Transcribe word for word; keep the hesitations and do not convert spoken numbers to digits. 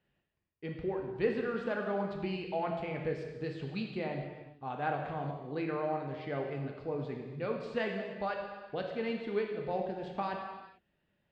important visitors that are going to be on campus this weekend. Uh, that'll come later on in the show in the closing notes segment, but let's get into it. The bulk of this podcast